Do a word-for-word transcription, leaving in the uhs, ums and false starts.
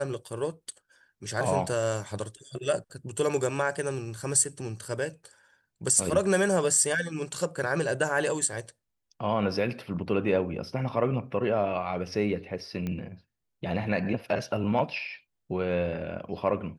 للقارات. مش عارف اه. انت حضرتها ولا لا، كانت بطولة مجمعة كده من خمس ست منتخبات، بس ايوه. خرجنا منها. بس يعني المنتخب كان عامل أداء عالي قوي ساعتها. اه انا زعلت في البطوله دي قوي، اصل احنا خرجنا بطريقه عبثيه، تحس ان يعني احنا جينا في اسال ماتش و... وخرجنا.